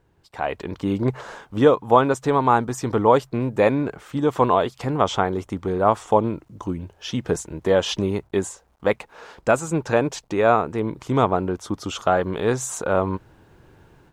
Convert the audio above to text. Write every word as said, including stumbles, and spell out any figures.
entgegen. Wir wollen das Thema mal ein bisschen beleuchten, denn viele von euch kennen wahrscheinlich die Bilder von grünen Skipisten. Der Schnee ist weg. Das ist ein Trend, der dem Klimawandel zuzuschreiben ist. Ähm